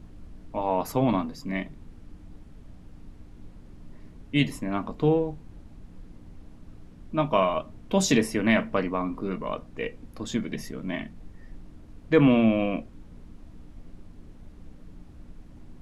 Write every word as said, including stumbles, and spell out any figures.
ああ、そうなんですね。いいですね。なんか、と、なんか、都市ですよね、やっぱりバンクーバーって。都市部ですよね。でも、